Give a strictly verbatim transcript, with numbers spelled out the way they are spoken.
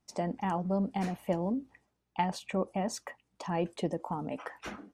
an album and a film, Astro-esque, tied to the comic.